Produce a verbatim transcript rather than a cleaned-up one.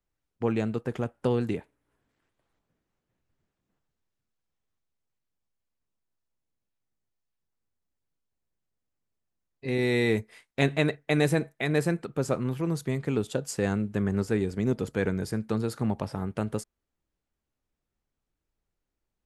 boleando tecla todo el día. Eh, en, en, en ese, en ese, ento- pues a nosotros nos piden que los chats sean de menos de diez minutos, pero en ese entonces como pasaban tantas